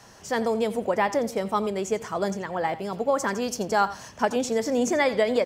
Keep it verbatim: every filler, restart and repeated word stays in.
煽动颠覆国家政权方面的一些讨论，请两位来宾啊。不过我想继续请教陶君行的是，您现在人也